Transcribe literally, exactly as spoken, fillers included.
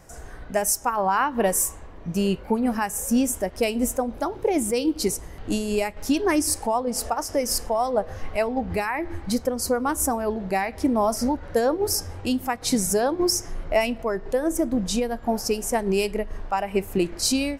das palavras de cunho racista que ainda estão tão presentes, e aqui na escola, o espaço da escola é o lugar de transformação, é o lugar que nós lutamos e enfatizamos a importância do Dia da Consciência Negra para refletir,